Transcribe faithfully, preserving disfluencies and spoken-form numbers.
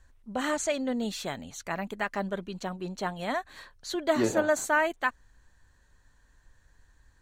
bahasa Indonesia nih. Sekarang kita akan berbincang-bincang ya. Sudah yeah. selesai tak